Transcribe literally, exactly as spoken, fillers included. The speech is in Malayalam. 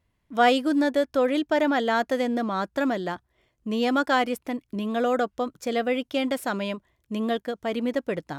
വൈകുന്നത് തൊഴിൽപരമല്ലാത്തതെന്ന് മാത്രമല്ല, നിയമകാര്യസ്ഥൻ നിങ്ങളോടൊപ്പം ചെലവഴിക്കേണ്ട സമയം നിങ്ങൾക്ക് പരിമിതപ്പെടുത്താം.